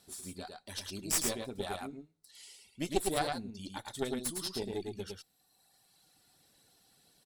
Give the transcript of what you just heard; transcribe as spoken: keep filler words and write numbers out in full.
wieder erstrebenswerter werden? Wie gefährden die aktuellen Zustände in der